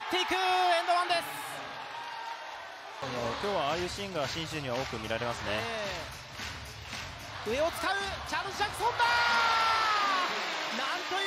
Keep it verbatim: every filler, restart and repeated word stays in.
テイクエンドワンです。今日はああいうシーンが信州には多く見られますね。えー、上を使うチャールズ・ジャクソンだー。なんという